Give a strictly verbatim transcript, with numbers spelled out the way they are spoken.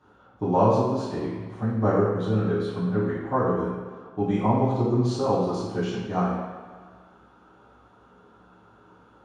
The laws of the state, framed by representatives from every part of it, will be almost of themselves a sufficient guide.